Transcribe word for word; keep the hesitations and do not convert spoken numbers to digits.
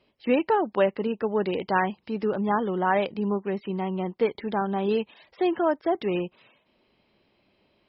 ရွေးကောက်ပွဲကတိကဝတ်တွေအတိုင်းပြည်သူအများလိုလားတဲ့ဒီမိုကရေစီနိုင်ငံသစ်ထူထောင်နိုင်ရေးစိန်ခေါ်ချက်တွေ